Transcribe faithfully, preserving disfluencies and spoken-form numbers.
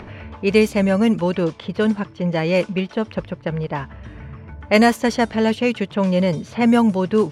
이들 세 명은 모두 기존 확진자의 밀접 접촉자입니다. 애나스타샤 펠로시 주총리는 세 명 모두